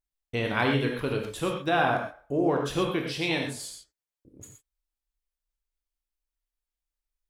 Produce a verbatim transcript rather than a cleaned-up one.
And I either could have took that or took a chance